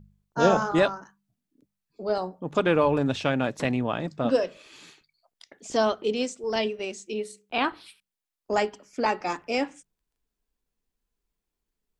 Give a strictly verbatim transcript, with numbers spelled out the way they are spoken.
Yeah. Uh, yep. Well, we'll put it all in the show notes anyway. But good. So it is like this: is F like flaca, F